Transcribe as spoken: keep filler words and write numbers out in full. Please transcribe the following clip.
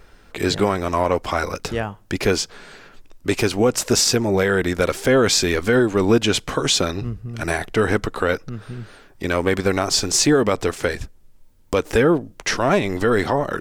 is yeah. going on autopilot. Yeah. Because because what's the similarity that a Pharisee, a very religious person, mm-hmm. an actor, hypocrite, mm-hmm. you know, maybe they're not sincere about their faith, but they're trying very hard.